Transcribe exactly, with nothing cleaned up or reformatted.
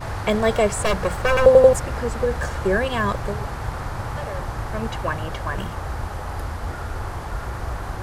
And like I've said before, it's because we're clearing out the clutter from twenty twenty.